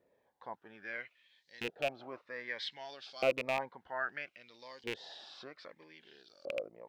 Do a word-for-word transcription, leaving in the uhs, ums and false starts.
company there. And it comes with a, a smaller five to nine compartment and the larger six, I believe it is. Uh, let me